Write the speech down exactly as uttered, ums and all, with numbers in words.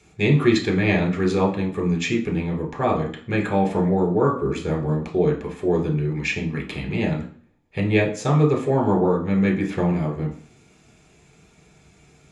The increased demand resulting from the cheapening of a product may call for more workers than were employed before the new machinery came in, and yet some of the former workmen may be thrown out of